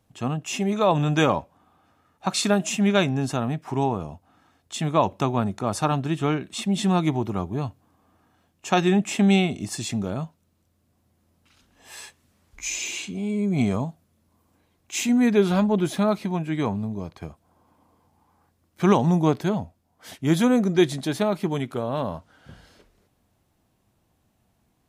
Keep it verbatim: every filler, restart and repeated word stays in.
저는 취미가 없는데요. 확실한 취미가 있는 사람이 부러워요. 취미가 없다고 하니까 사람들이 절 심심하게 보더라고요. 차디는 취미 있으신가요? 취미요? 취미에 대해서 한 번도 생각해 본 적이 없는 것 같아요. 별로 없는 것 같아요. 예전엔 근데 진짜 생각해 보니까